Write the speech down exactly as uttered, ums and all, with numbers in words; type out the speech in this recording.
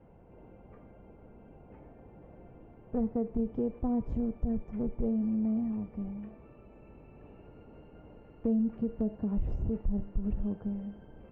प्रकृति के पांचों तत्व प्रेम में हो गए, प्रेम के प्रकाश से भरपूर हो गए।